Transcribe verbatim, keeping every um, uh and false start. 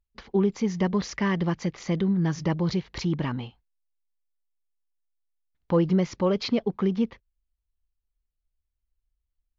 v ulici Zdabořská dvacet sedm na Zdaboři v Příbrami. Pojďme společně uklidit